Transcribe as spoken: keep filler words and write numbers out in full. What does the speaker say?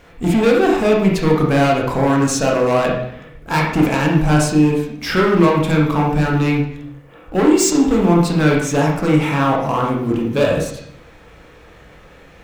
If you've ever heard me talk about a Coronis satellite, active and passive, true long-term compounding, or you simply want to know exactly how I would invest,